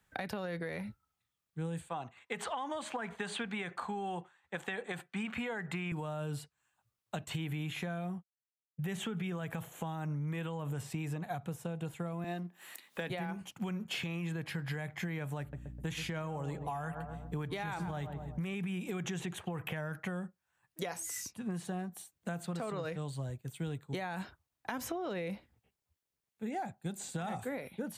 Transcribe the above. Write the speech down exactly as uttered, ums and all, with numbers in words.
I totally agree. Really fun. It's almost like this would be a cool, if there, if B P R D was a T V show, this would be like a fun middle of the season episode to throw in that yeah. didn't, wouldn't change the trajectory of like the show or the arc. It would yeah. just like, maybe it would just explore character. Yes. In a sense. That's what totally. it sort of feels like. It's really cool. Yeah, absolutely. But yeah, good stuff. I agree. Good